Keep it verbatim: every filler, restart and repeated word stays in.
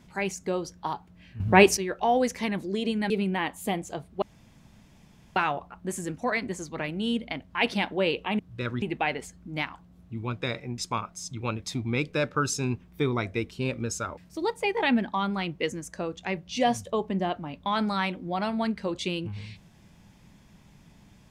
price goes up, mm-hmm. right? So you're always kind of leading them, giving that sense of, wow, this is important, this is what I need, and I can't wait. I need to buy this now. You want that in response. You want it to make that person feel like they can't miss out. So let's say that I'm an online business coach. I've just opened up my online one-on-one coaching. Mm-hmm.